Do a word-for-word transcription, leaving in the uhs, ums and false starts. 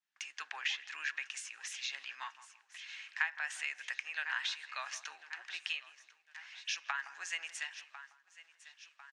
Ti do boljše družbe, ki si jo vsi želimo. Kaj pa se je dotaknilo naših gostov v publiki? Župan Vuzenice.